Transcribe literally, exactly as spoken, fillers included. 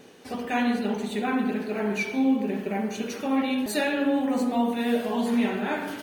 Spotkanie z nauczycielami, dyrektorami szkół, dyrektorami przedszkoli w celu rozmowy o zmianach.